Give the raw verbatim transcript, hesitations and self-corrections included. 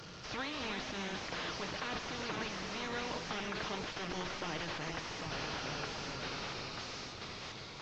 Three uses with absolutely zero uncomfortable side effects.